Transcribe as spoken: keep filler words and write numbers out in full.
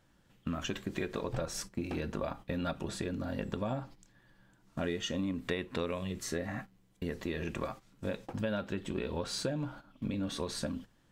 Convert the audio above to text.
Na všetky tieto otázky je dva. jedna plus jedna je dva. A riešením tejto rovnice je tiež dva. dva na tretiu je osem, minus osem